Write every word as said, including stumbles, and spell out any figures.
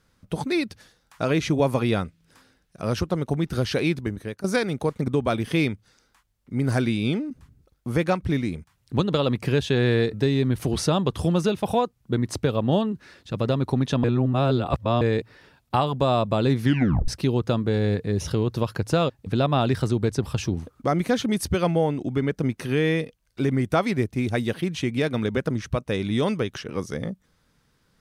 תוכנית, הרי שהוא עבריין. הרשות המקומית רשאית במקרה כזה לנקוט נגדו בהליכים מנהליים וגם פליליים. בוא נדבר על המקרה שדי מפורסם בתחום הזה לפחות, במצפה רמון, שהוועדה המקומית שם העלו מעל ארבע בעלי וילו, הזכירו אותם בסחירויות טווח קצר, ולמה ההליך הזה הוא בעצם חשוב? במקרה של מצפה רמון הוא באמת המקרה, למיטב ידיעתי, היחיד שהגיע גם לבית המשפט העליון בהקשר הזה,